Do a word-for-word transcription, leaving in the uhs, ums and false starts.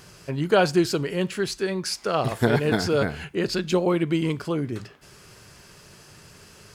And you guys do some interesting stuff, and it's a, it's a joy to be included.